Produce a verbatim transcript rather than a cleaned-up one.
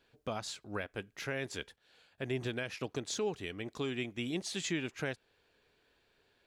Bus Rapid Transit, an international consortium including the Institute of Transport